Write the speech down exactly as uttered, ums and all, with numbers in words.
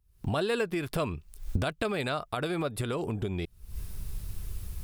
మల్లెల తీర్థం దట్టమైన అడవి మధ్యలో ఉంటుంది.